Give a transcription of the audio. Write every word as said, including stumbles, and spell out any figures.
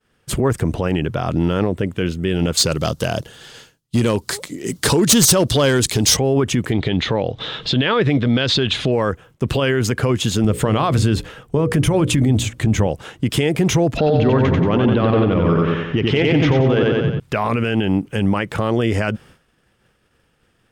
it's worth complaining about. And I don't think there's been enough said about that. You know, c- coaches tell players, control what you can control. So now I think the message for the players, the coaches in the front office is, well, control what you can t- control. You can't control Paul George running Donovan over. You can't control that Donovan and, and Mike Conley had